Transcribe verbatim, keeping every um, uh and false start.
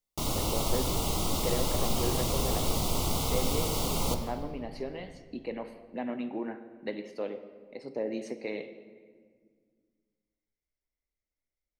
Entonces creo que rompió el récord de la serie con más nominaciones y que no ganó ninguna de la historia. Eso te dice que